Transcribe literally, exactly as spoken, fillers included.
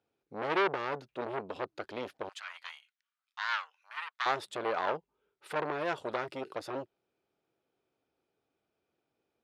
میرے بعد تمہیں بہت تکلیف پہنچائی گئی، آؤ میرے پاس چلے آؤ، فرمایا خدا کی قسم